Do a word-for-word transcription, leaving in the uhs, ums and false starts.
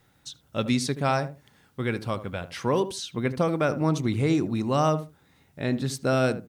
of isekai. We're going to talk about tropes. We're going to talk about ones we hate, we love, and just uh,